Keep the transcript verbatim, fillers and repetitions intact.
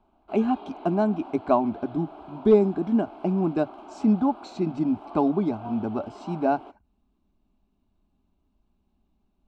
ꯑꯩꯍꯥꯛꯀꯤ ꯑꯉꯥꯡꯒꯤ ꯑꯦꯀꯥꯎꯟꯠ ꯑꯗꯨ ꯕꯦꯡꯛ ꯑꯗꯨꯅ ꯑꯩꯉꯣꯟꯗ ꯁꯤꯟꯗꯣꯛ ꯁꯤꯟꯖꯤꯟ ꯇꯧꯕ ꯌꯥꯍꯟꯗꯕ ꯑꯁꯤꯗ